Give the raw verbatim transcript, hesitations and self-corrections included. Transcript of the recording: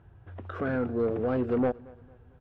The crowd will wave them off.